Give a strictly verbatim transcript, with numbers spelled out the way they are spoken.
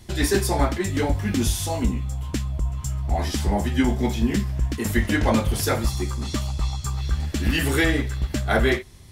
Des sept cent vingt p durant plus de cent minutes. Enregistrement vidéo continu effectué par notre service technique. Livré avec